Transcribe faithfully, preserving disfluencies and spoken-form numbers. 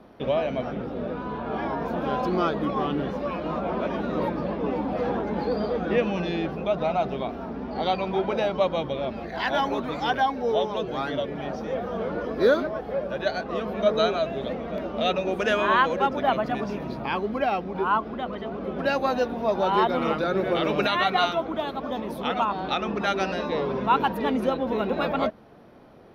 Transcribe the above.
Ouais, il m'a vu. Tu m'as dit pour nous. Et mon funga dana toka. Aga nongo bode baba baba. Adango adango. Eh? Tadi iyo funga dana toka. Aga nongo bode baba. Aga buda bacha budi. Aga buda buda. Aga buda bacha budi. Buda kwake kufa kwake kana tano kwa. Ano buda kana. Ano buda kana ni supa. Ano buda kana. Maka tika ni zapo boka. Ndipo ipana